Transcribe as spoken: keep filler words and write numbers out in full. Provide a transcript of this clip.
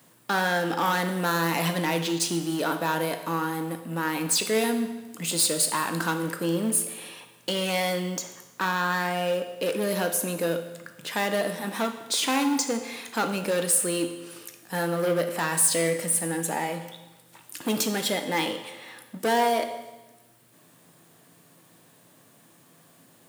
Um, on my, I have an I G T V about it on my Instagram, which is just at Uncommon Queens. And I, it really helps me go, try to, I'm help, trying to help me go to sleep um, a little bit faster, because sometimes I think too much at night. But